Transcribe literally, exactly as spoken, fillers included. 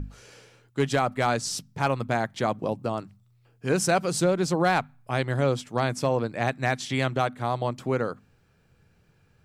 Good job, guys. Pat on the back. Job well done. This episode is a wrap. I am your host, Ryan Sullivan, at nats g m dot com on Twitter.